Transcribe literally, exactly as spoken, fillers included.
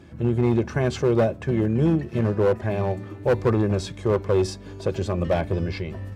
and you can either transfer that to your new inner door panel or put it in a secure place, such as on the back of the machine.